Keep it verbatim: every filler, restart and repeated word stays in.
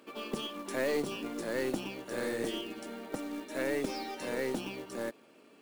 Hey, hey, hey, hey, hey, hey.